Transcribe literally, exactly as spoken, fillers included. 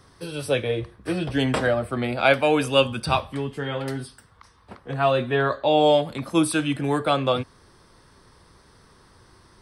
This is just like a, this is a dream trailer for me. I've always loved the Top Fuel trailers and how like they're all inclusive. You can work on the